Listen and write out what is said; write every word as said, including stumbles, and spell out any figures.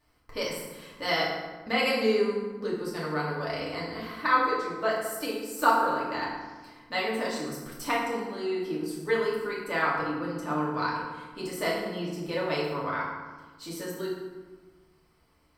pissed that Megan knew Luke was going to run away, and how could you let Steve suffer like that? Megan said she was protecting Luke. He was really freaked out, but he wouldn't tell her why. He just said he needed to get away for a while. She says Luke